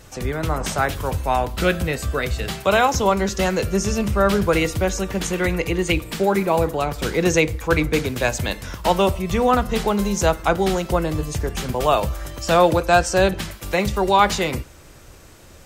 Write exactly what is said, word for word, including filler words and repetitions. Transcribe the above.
So even on the side profile, goodness gracious. But I also understand that this isn't for everybody, especially considering that it is a forty dollar blaster. It is a pretty big investment. Although if you do want to pick one of these up, I will link one in the description below. So with that said, thanks for watching.